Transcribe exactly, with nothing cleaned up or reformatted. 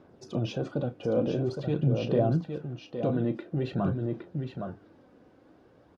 ist und Chefredakteur der Illustrierten Stern, Dominik Wichmann.